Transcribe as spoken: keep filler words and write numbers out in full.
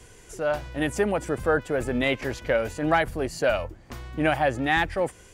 and it's in what's referred to as the nature's coast, and rightfully so. You know, it has natural